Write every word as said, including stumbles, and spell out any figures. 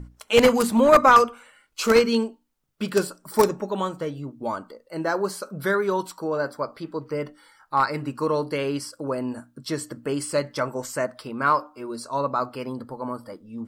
And it was more about trading because for the Pokemon that you wanted. And that was very old school. That's what people did uh, in the good old days when just the base set, jungle set came out. It was all about getting the Pokemon that you